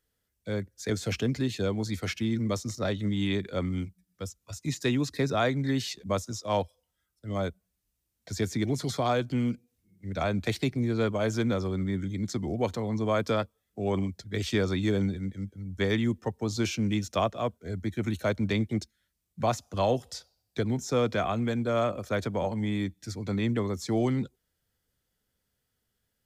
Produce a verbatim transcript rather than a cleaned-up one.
Äh, selbstverständlich äh, muss ich verstehen, was ist eigentlich irgendwie, ähm, was, was ist der Use Case eigentlich, was ist auch, sagen wir mal, das jetzige Nutzungsverhalten mit allen Techniken, die dabei sind, also die Nutzerbeobachtung und so weiter. Und welche, also hier in, in, in Value Proposition, die Startup-Begrifflichkeiten denkend, was braucht der Nutzer, der Anwender, vielleicht aber auch irgendwie das Unternehmen, die Organisation,